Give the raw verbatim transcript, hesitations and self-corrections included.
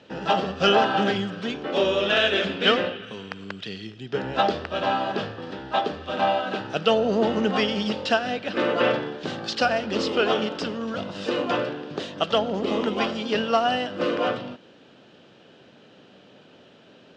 Oh, leave me. Oh, let him be. Oh, teddy bear. I don't want to be a tiger, 'cause tigers play too rough. I don't want to be a lion,